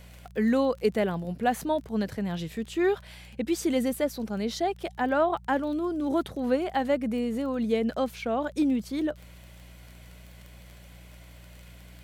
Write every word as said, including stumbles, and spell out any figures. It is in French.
L'eau est-elle un bon placement pour notre énergie future ? Et puis si les essais sont un échec, alors allons-nous nous retrouver avec des éoliennes offshore inutiles ?